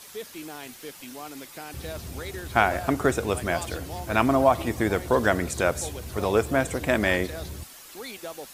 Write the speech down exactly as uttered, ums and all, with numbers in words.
fifty-nine fifty-one in the contest. Raiders. Hi, I'm Chris at LiftMaster, and I'm going to walk you through the programming steps for the LiftMaster Cam A